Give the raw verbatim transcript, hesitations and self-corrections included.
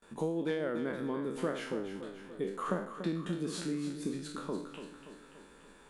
Cold air met him on the threshold. It crept into the sleeves of his coat.